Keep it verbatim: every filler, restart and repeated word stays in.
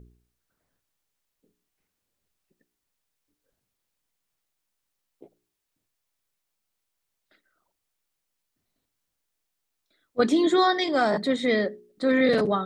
我听说那个就是就是网